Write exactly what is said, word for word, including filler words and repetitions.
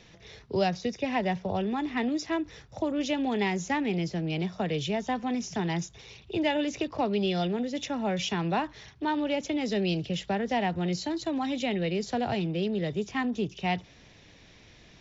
او افزود که هدف آلمان هنوز هم خروج منظم نظامیان خارجی از افغانستان است. این در حالی است که کابینه آلمان روز چهارشنبه مأموریت نظامی این کشور را در افغانستان تا ماه جنوری سال آینده میلادی تمدید کرد.